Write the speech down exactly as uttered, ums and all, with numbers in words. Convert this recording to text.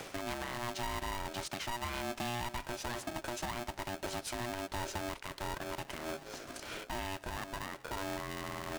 Quindi il manager gestisce eventi ed è consulente per il posizionamento sul mercato americano e collabora con